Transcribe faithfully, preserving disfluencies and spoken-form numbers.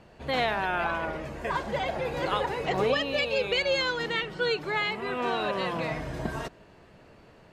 There. Stop taking it. It's one taking video and actually grab your phone, Edgar.